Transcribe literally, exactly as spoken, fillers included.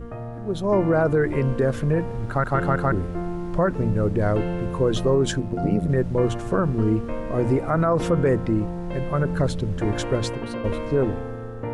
It was all rather indefinite and concrete, partly no doubt because those who believe in it most firmly are the analphabeti and unaccustomed to express themselves clearly.